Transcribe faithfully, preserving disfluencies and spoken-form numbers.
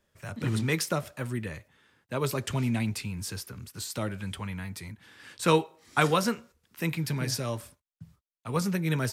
that, but mm-hmm. it was make stuff every day. That was like twenty nineteen systems. This started in twenty nineteen. So I wasn't thinking to myself, I wasn't thinking to myself,